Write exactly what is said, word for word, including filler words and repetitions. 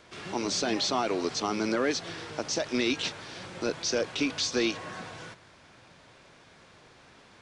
on the same side all the time, then there is a technique that uh, keeps the